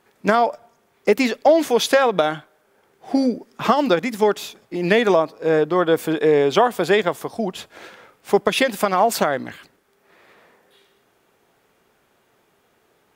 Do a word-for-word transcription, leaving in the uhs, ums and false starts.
Nou, het is onvoorstelbaar hoe handig, dit wordt in Nederland uh, door de uh, zorgverzekeraar vergoed, voor patiënten van Alzheimer.